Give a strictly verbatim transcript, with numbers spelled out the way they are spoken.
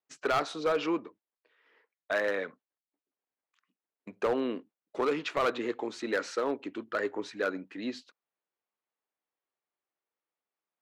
traços ajudam. É, então, quando a gente fala de reconciliação, que tudo está reconciliado em Cristo,